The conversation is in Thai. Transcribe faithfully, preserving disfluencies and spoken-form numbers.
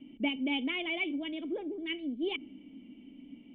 แดกแดกได้รายได้ทุกวันนี้ก็เพื่อนพวกนั้นอีกเหี้ย